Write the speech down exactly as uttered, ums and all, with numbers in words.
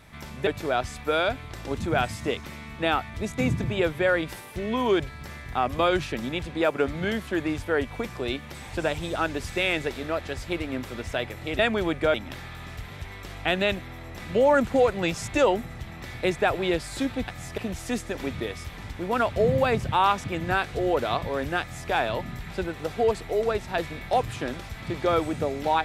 to our spur or to our stick. Now, this needs to be a very fluid uh, motion. You need to be able to move through these very quickly so that he understands that you're not just hitting him for the sake of hitting. Then we would go in. And then, more importantly still, is that we are super consistent with this. We want to always ask in that order or in that scale so that the horse always has the option to go with the light